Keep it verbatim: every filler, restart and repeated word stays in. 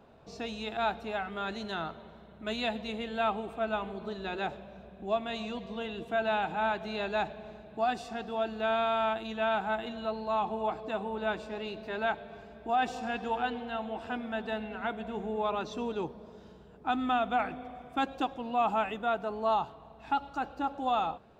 سيئات أعمالنا، من يهده الله فلا مضل له ومن يضلل فلا هادي له، وأشهد أن لا إله إلا الله وحده لا شريك له، وأشهد أن محمدًا عبده ورسوله. أما بعد، فاتقوا الله عباد الله حق التقوى.